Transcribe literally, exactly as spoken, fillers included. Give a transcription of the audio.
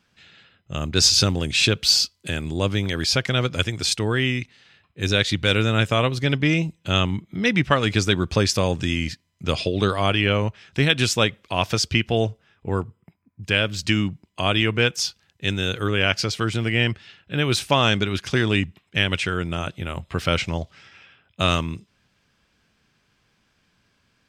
um, disassembling ships and loving every second of it. I think the story is actually better than I thought it was going to be. Um, maybe partly because they replaced all the the holder audio. They had just like office people or devs do audio bits in the early access version of the game, and it was fine, but it was clearly amateur and not, you know, professional. Um,